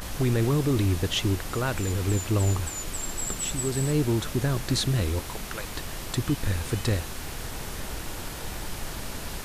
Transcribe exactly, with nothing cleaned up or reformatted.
We may well believe that she would gladly have lived longer, but she was enabled without dismay or complaint to prepare for death.